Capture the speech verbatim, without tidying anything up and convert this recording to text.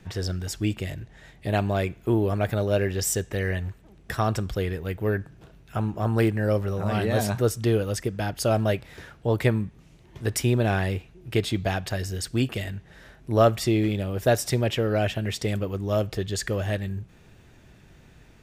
baptism this weekend. And I'm like, ooh, I'm not going to let her just sit there and contemplate it. Like we're, I'm, I'm leading her over the oh, line. Yeah. Let's, let's do it. Let's get baptized. So I'm like, well, can the team and I get you baptized this weekend? Love to, you know, if that's too much of a rush, understand, but would love to just go ahead and